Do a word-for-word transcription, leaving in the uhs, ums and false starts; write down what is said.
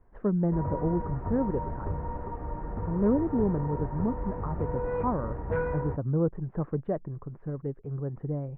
For men of the old conservative type, a learned woman was as much an object of horror as is a militant suffragette in conservative England today.